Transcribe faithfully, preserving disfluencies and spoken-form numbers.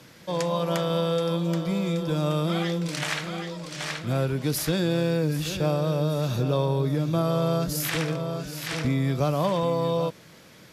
آرم دیدم نرگس شهلای مست بیقرار